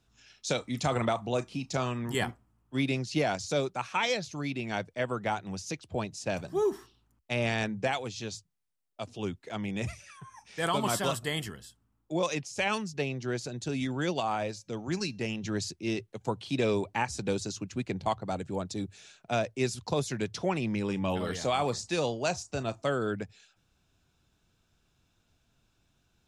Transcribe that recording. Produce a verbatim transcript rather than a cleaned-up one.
So you're talking about blood ketone yeah. readings? Yeah. So the highest reading I've ever gotten was six point seven. Woo. And that was just a fluke. I mean, that almost sounds blood, dangerous. Well, it sounds dangerous until you realize the really dangerous it, for ketoacidosis, which we can talk about if you want to, uh, is closer to twenty millimolar. Oh, yeah. So I was still less than a third